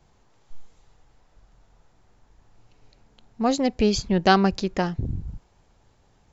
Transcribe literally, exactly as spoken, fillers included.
можно песню дама кита